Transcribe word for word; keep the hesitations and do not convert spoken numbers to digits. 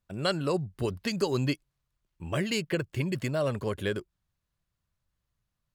అన్నంలో బొద్దింక ఉంది. మళ్ళీ ఇక్కడ తిండి తినాలనుకోవట్లేదు.